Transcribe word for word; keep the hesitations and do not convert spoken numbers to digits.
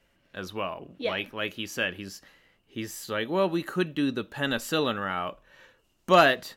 as well. Yeah. Like like he said, he's he's like, well, we could do the penicillin route, but